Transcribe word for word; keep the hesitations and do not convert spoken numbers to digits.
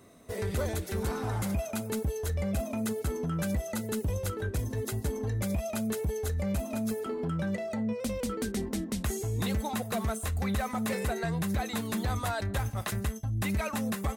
kwetu. Nikumbuka masiku ya mapesa na nkali mnyamata Ikalupa